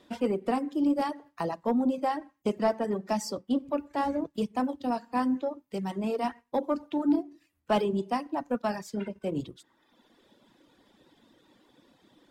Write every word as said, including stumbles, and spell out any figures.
de tranquilidad a la comunidad. Se trata de un caso importado y estamos trabajando de manera oportuna para evitar la propagación de este virus.